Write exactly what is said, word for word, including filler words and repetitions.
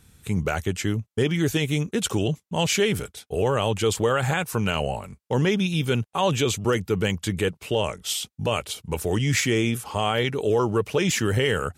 looking back at you. Maybe you're thinking, it's cool, I'll shave it. Or I'll just wear a hat from now on. Or maybe even, I'll just break the bank to get plugs. But before you shave, hide, or replace your hair,